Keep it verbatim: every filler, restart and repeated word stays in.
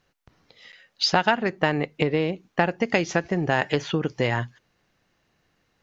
Sagarretan ere tarteka izaten da ezurtea.